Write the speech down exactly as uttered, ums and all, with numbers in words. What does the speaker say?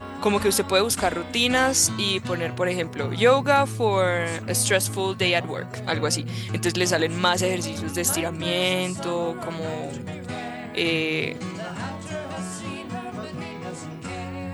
como que usted puede buscar rutinas y poner, por ejemplo, yoga for a stressful day at work, algo así. Entonces le salen más ejercicios de estiramiento, como... Eh,